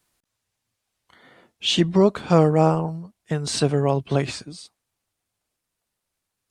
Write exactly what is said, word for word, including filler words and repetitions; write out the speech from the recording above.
She broke her arm in several places.